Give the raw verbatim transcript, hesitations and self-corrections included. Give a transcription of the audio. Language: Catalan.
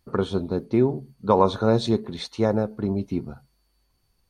representatiu de l'Església cristiana primitiva.